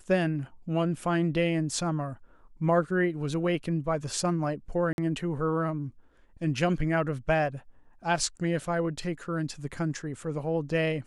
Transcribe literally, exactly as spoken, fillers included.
Then, one fine day in summer, Marguerite was awakened by the sunlight pouring into her room, and jumping out of bed, asked me if I would take her into the country for the whole day.